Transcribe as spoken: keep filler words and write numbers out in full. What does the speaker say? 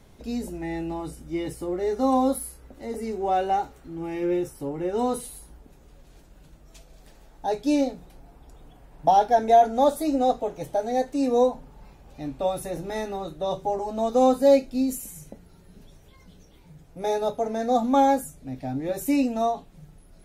X menos Y sobre dos es igual a nueve sobre dos. Aquí va a cambiar no signos porque está negativo. Entonces menos dos por uno, dos x. Menos por menos más. Me cambio el signo.